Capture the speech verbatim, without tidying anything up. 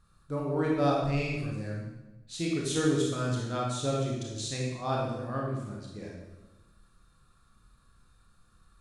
Don't worry about paying for them. Secret Service funds are not subject to the same audit that Army funds get.